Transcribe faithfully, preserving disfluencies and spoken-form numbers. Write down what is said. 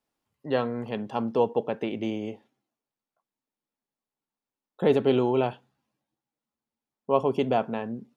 ยังเห็นทำตัวปกติดี ใครจะไปรู้ล่ะ ว่าเขาคิดแบบนั้น